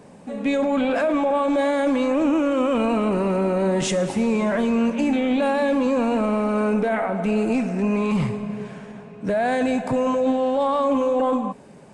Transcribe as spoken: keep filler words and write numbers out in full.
يدبر الأمر ما من شفيع إلا من بعد إذنه ذلكم الله رب